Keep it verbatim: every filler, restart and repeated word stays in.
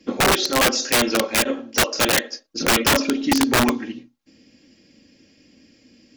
de hoge snelheidstrein zou rijden op dat traject, zou ik dat verkiezen boven vliegen.